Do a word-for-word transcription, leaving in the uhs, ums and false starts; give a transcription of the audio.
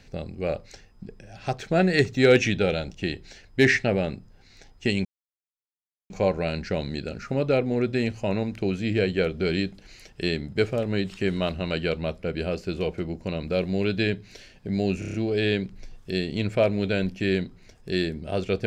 و حتما احتیاجی دارند که بشنوند که این کار رو انجام میدن. شما در مورد این خانم توضیحی اگر دارید بفرمایید که من هم اگر مطلبی هست اضافه بکنم. در مورد موضوع این فرمودند که حضرت